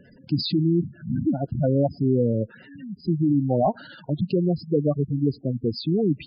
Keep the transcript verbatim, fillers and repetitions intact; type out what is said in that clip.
questionner à travers ces, euh, ces éléments-là. En tout cas, merci d'avoir répondu à cette invitation et puis